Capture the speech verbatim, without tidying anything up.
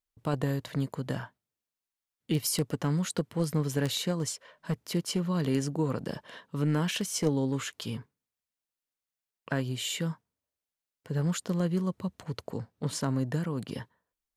падают в никуда. И все потому, что поздно возвращалась от тети Вали из города в наше село Лужки. А еще потому, что ловила попутку у самой дороги,